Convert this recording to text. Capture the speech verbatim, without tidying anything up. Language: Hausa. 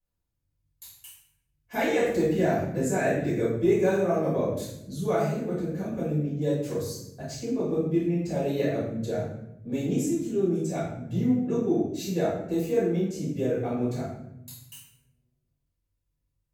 Hanyar tafiya da za a bi daga Bega Roundabout zuwa hedikwatar kamfanin Media Trust a cikin babban birnin tarayya Abuja, mai nisan kilomita biyu da ɗigo shida tafiyar minti biyar a mota.